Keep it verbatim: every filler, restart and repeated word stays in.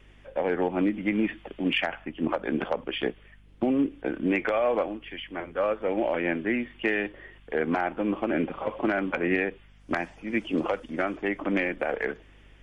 آقای روحانی دیگه نیست اون شخصی که میخواد انتخاب بشه. اون نگاه و اون چشمانداز و اون آینده است که مردم میخوان انتخاب کنن برای مسیری که میخواد ایران طی کنه در